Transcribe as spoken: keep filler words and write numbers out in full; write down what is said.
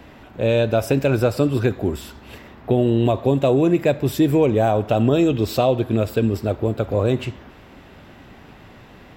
é, da centralização dos recursos. Com uma conta única é possível olhar o tamanho do saldo que nós temos na conta corrente